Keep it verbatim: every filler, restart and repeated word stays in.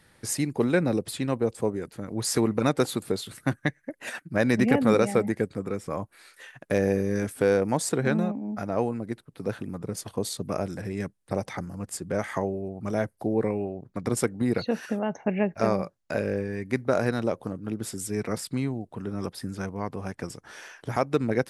السين كلنا لابسين ابيض في ابيض، ف... والس- والبنات اسود في اسود. مع ان دي كانت بجد مدرسه ودي يعني. كانت مدرسه اه. آه، في مصر هنا مم. انا اول ما جيت كنت داخل مدرسه خاصه بقى، اللي هي ثلاث حمامات سباحه وملاعب كوره ومدرسه كبيره. شفت بقى، اتفرجت بقى. اه آه، جيت بقى هنا لا، كنا بنلبس الزي الرسمي وكلنا لابسين زي بعض وهكذا. لحد ما جت